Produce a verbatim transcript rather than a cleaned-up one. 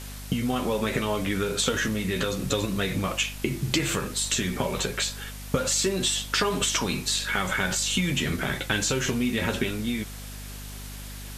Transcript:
you might well make an argument that social media doesn't doesn't make much difference to politics. But since Trump's tweets have had huge impact and social media has been used